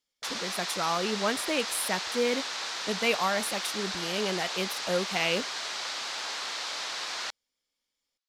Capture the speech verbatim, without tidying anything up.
to their sexuality, once they accepted that they are a sexual being and that it's okay